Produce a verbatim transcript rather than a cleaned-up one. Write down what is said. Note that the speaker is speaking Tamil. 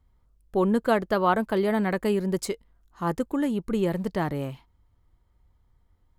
பொண்ணுக்கு அடுத்த வாரம் கல்யாணம் நடக்க இருந்துச்சு, அதுக்குள்ள இப்படி இறந்துட்டாரே.